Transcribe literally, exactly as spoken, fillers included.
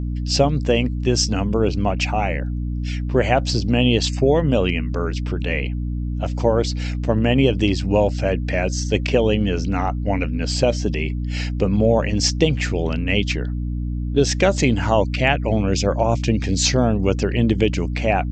Some think this number is much higher, perhaps as many as four million birds per day. Of course, for many of these well-fed pets, the killing is not one of necessity, but more instinctual in nature. Discussing how cat owners are often concerned with their individual cat